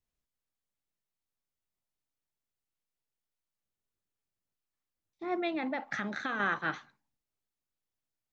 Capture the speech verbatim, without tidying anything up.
ใช่ไม่งั้นแบบค้างคาค่ะ